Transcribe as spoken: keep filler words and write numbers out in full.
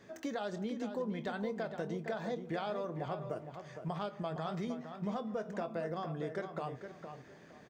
कि राजनीति को मिटाने का तरीका है प्यार और मोहब्बत। महात्मा गांधी मोहब्बत का पैगाम लेकर काम